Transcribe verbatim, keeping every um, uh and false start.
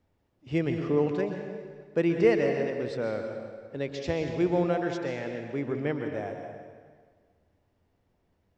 human cruelty, but he did it, and it was a, an exchange we won't understand, and we remember that.